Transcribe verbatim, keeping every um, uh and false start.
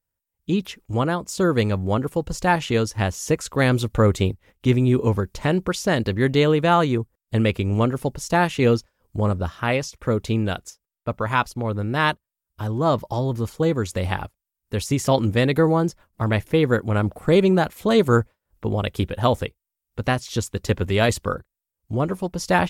Each one-ounce serving of wonderful pistachios has six grams of protein, giving you over ten percent of your daily value and making Wonderful Pistachios one of the highest protein nuts. But perhaps more than that, I love all of the flavors they have. Their sea salt and vinegar ones are my favorite when I'm craving that flavor but want to keep it healthy. But that's just the tip of the iceberg. Wonderful Pistachios